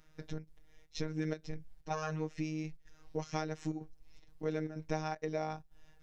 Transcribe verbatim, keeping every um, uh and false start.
شرذمة طعنوا فيه وخالفوه، ولما انتهى إلى